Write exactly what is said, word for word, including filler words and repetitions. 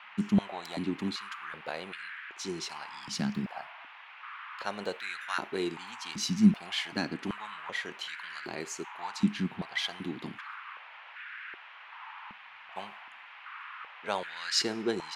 中国研究中心主任白明进行了以下对谈。他们的对话为理解习近平时代的中国模式提供了来自国际智库的深度洞察。中，让我先问一下